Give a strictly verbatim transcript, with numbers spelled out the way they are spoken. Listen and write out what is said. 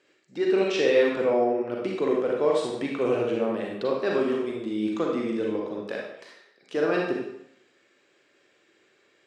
Dietro c'è però un piccolo percorso, un piccolo ragionamento e voglio quindi condividerlo con te. Chiaramente